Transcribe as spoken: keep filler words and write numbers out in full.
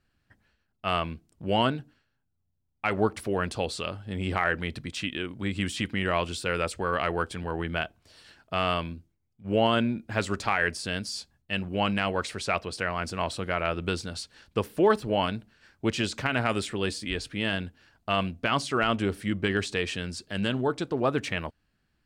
Um, one, I worked for in Tulsa, and he hired me to be chief. He was chief meteorologist there. That's where I worked and where we met. Um, one has retired since, and one now works for Southwest Airlines and also got out of the business. The fourth one, which is kind of how this relates to E S P N, um, bounced around to a few bigger stations and then worked at the Weather Channel.